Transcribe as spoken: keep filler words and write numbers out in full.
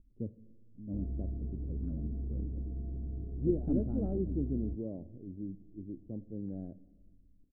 just no one sets it because no one throws it. Yeah, that's what I was thinking as well. Is it, is it something that